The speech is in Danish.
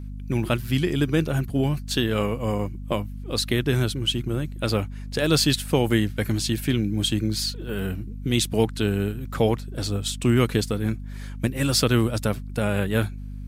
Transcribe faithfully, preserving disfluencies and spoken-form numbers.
nogle ret vilde elementer, han bruger til at, at, at, at skabe den her musik med, ikke? Altså, til allersidst får vi, hvad kan man sige, filmmusikkens øh, mest brugte kort, altså strygeorkestret ind. Men ellers så er det jo, altså, der, der, ja,